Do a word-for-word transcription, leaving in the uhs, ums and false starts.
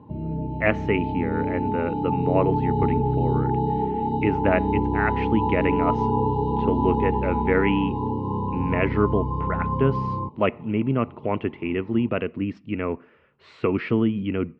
essay here and the, the models you're putting forward is that it's actually getting us to look at a very measurable practice, like maybe not quantitatively, but at least, you know, socially, you know,